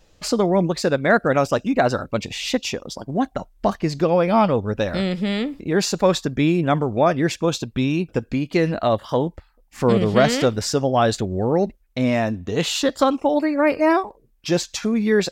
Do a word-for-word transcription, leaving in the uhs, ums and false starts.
So the world looks at America and I was like, you guys are a bunch of shit shows. Like, what the fuck is going on over there? Mm-hmm. You're supposed to be, number one, you're supposed to be the beacon of hope for mm-hmm. the rest of the civilized world. And this shit's unfolding right now. Just two years